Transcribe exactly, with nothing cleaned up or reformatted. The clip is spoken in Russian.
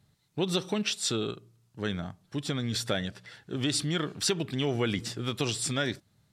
Вот закончится война, Путина не станет, весь мир, все будут на него валить. Это тоже сценарий.